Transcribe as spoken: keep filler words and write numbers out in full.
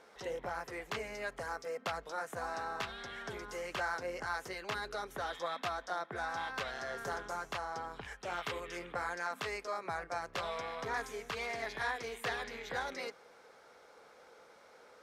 J't'ai pas vu venir, t'avais pas de brassard. Tu t'es garé assez loin comme ça, j'vois pas ta plaque. Ouais, sale bâtard, t'as voulu une balle à fait comme Albator. Vas-y vierge, allez salut, j'la mets.